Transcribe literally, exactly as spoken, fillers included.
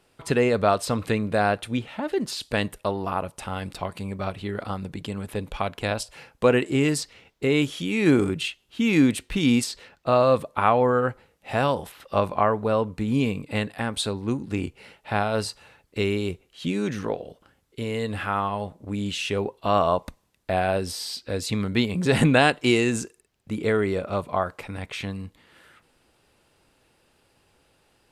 Today about something that we haven't spent a lot of time talking about here on the Begin Within podcast, but it is a huge, huge piece of our health, of our well-being, and absolutely has a huge role in how we show up as as human beings, and that is the area of our connection